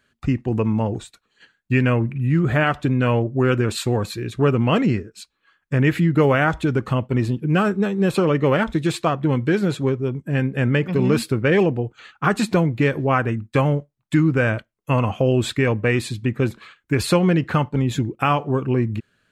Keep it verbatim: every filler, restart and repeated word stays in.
people the most. You know, you have to know where their source is, where the money is. And if you go after the companies, and not, not necessarily go after, just stop doing business with them and, and make mm-hmm. the list available. I just don't get why they don't do that on a whole scale basis, because there's so many companies who outwardly